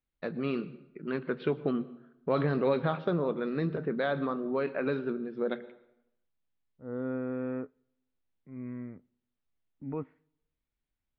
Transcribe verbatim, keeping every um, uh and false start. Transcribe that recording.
ادمين، ان انت تشوفهم وجها لوجه احسن، ولا ان انت تبقى قاعد مع الموبايل ألذ بالنسبه لك؟ أه... مم، بص،